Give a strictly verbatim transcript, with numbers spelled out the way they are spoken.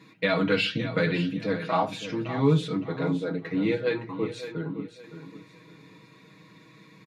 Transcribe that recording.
Er unterschrieb bei den Vitagraph Studios und begann seine Karriere in Kurzfilmen.